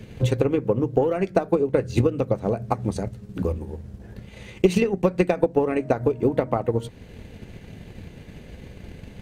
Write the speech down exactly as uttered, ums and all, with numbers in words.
क्षेत्रमै बन्नु पौराणिकताको एउटा जीवन्त कथालाई आत्मसात गर्नु हो। यसले उपत्यकाको पौराणिकताको एउटा पाटोको